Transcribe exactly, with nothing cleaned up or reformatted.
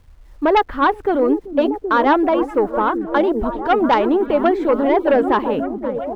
मला खास करून एक आरामदायी सोफा आणि भक्कम डायनिंग टेबल शोधण्यात रस आहे.